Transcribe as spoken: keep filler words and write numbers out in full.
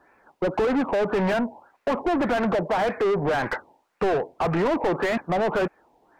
या कोई भी सर्च इंजन, उसमें डिपेंड करता है पेज रैंक। तो अब यूं सोचें, मैंने